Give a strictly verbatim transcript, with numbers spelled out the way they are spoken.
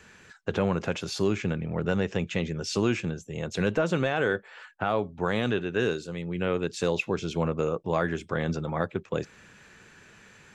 that don't want to touch the solution anymore. Then they think changing the solution is the answer. And it doesn't matter how branded it is. I mean, we know that Salesforce is one of the largest brands in the marketplace.